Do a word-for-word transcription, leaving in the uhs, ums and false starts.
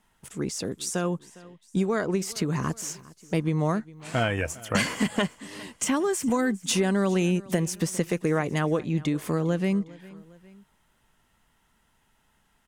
research. So you wear at least two hats, maybe more? Uh, yes, that's right. Tell us more generally than specifically right now what you do for a living.